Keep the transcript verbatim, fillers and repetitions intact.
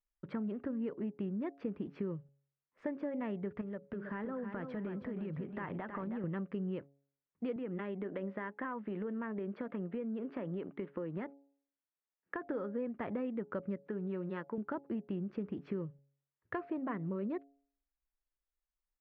trong những thương hiệu uy tín nhất trên thị trường. Sân chơi này được thành lập từ khá lâu và cho đến thời điểm hiện tại đã có nhiều năm kinh nghiệm. Địa điểm này được đánh giá cao vì luôn mang đến cho thành viên những trải nghiệm tuyệt vời nhất. Các tựa game tại đây được cập nhật từ nhiều nhà cung cấp uy tín trên thị trường. Các phiên bản mới nhất